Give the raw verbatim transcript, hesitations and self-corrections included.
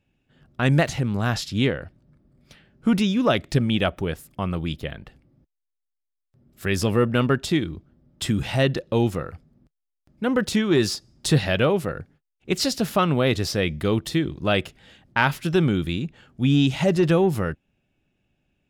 I met him last year. Who do you like to meet up with on the weekend? Phrasal verb number two, to head over. Number two is to head over. It's just a fun way to say go to, like after the movie, we headed over.